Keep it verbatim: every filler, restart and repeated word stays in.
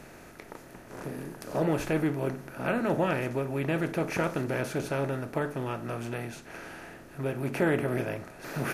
Uh, almost everybody, I don't know why, but we never took shopping baskets out in the parking lot in those days. But we carried everything.